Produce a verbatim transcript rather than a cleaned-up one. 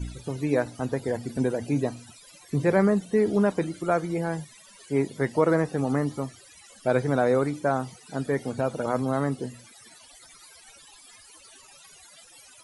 estos días antes que la quiten de taquilla. Sinceramente, una película vieja que recuerdo en este momento, para ver si me la veo ahorita antes de comenzar a trabajar nuevamente.